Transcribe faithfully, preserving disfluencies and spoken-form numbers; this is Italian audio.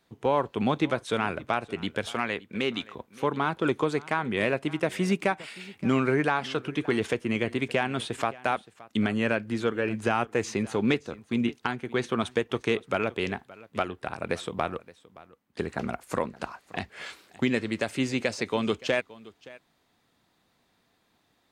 supporto motivazionale da parte di personale medico formato, le cose cambiano e l'attività fisica non rilascia tutti quegli effetti negativi che hanno se fatta in maniera disorganizzata e senza un metodo. Quindi anche questo è un aspetto che vale la pena valutare. Adesso vado telecamera frontale. Eh. Quindi l'attività fisica secondo certo